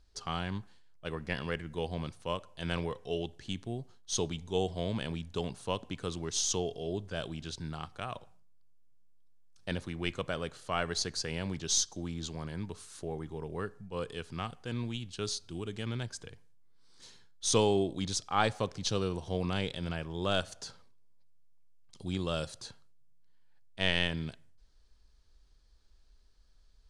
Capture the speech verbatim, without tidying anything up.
time, like we're getting ready to go home and fuck, and then we're old people, so we go home and we don't fuck because we're so old that we just knock out. And if we wake up at like five or six a.m., we just squeeze one in before we go to work. But if not, then we just do it again the next day. So we just eye fucked each other the whole night, and then I left. We left, and